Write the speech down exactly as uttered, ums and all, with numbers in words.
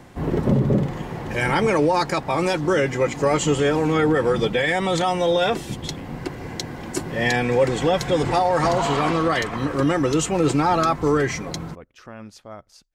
And I'm going to walk up on that bridge which crosses the Illinois River. The dam is on the left, and what is left of the powerhouse is on the right. Remember, this one is not operational. Like trans fats